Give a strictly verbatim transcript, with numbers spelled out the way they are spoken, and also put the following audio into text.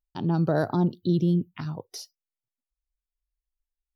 number on eating out.